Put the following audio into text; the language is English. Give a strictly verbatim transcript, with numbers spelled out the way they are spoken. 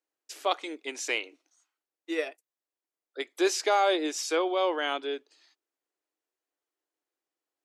It's fucking insane. Yeah. Like, this guy is so well-rounded.